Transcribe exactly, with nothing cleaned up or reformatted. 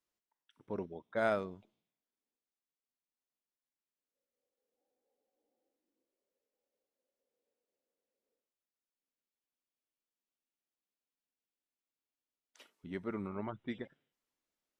por bocado. Oye, pero uno no mastica.